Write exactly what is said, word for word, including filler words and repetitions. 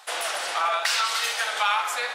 Uh, something's gonna box it.